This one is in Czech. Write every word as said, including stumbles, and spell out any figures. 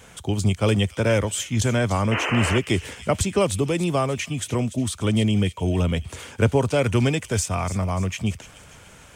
Vznikaly některé rozšířené vánoční zvyky, například zdobení vánočních stromků skleněnými koulemi. Reportér Dominik Tesár na vánočních